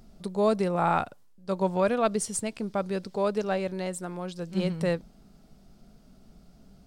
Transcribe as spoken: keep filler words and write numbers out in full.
odgodila, dogovorila bi se s nekim pa bi odgodila jer ne znam, možda dijete mm-hmm.